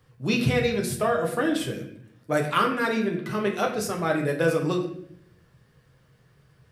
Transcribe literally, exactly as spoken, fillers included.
We can't even start a friendship. Like, I'm not even coming up to somebody that doesn't look